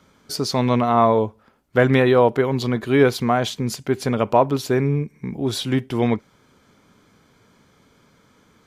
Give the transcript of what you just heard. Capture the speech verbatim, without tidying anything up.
sondern auch, weil wir ja bei unseren Grüßen meistens ein bisschen in einer Bubble sind, aus Leuten, wo man